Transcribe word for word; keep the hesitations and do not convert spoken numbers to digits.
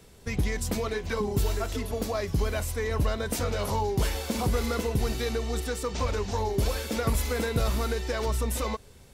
He gets one of those. I keep a wife, but I stay around a ton of hoes. I remember when dinner was just a butter roll. Now I'm spending a hundred thou on some summer.